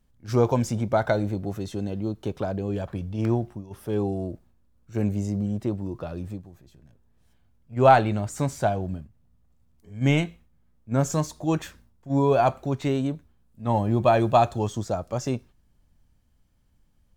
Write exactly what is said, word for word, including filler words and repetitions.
joueur comme si qui pas arrivé professionnel yo quelques là dedans y a pédé pour faire jeune visibilité pour arriver professionnel. Yo aller dans sens ça eux même. Mais dans sens coach pour ap coacher non, yo pas yo pas trop sous ça parce que